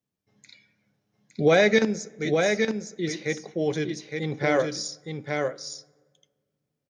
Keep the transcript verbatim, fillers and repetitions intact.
Wagons Wagons is headquartered in Paris. In Paris.